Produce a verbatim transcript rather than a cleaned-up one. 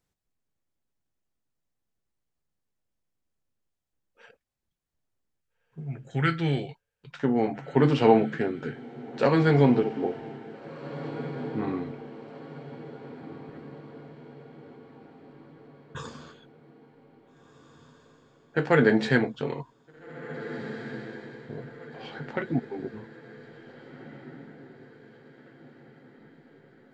뭐 고래도 어떻게 보면 고래도 잡아먹히는데 작은 생선들은 뭐 음, 해파리 냉채 먹잖아. 아, 해파리도 먹는구나.